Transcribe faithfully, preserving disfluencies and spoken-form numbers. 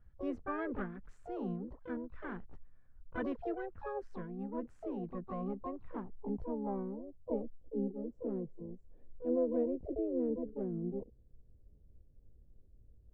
These barn bracts seemed uncut, but if you went closer, you would see that they had been cut into long, thick, even slices and were ready to be handed round